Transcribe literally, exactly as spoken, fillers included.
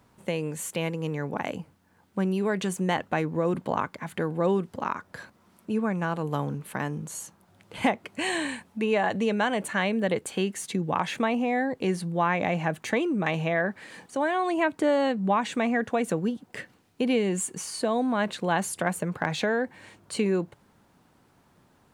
things standing in your way, when you are just met by roadblock after roadblock, you are not alone, friends. Heck, the uh, the amount of time that it takes to wash my hair is why I have trained my hair, so I only have to wash my hair twice a week. It is so much less stress and pressure to